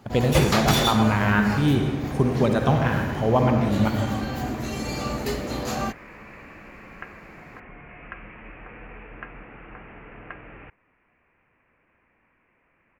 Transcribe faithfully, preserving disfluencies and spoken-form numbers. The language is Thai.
เป็นหนังสือระดับตำนานที่คุณควรจะต้องอ่านเพราะว่ามันดีมาก